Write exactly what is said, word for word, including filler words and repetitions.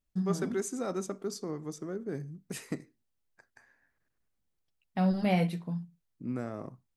Se você Uhum. precisar dessa pessoa, você vai ver. É um médico. Não.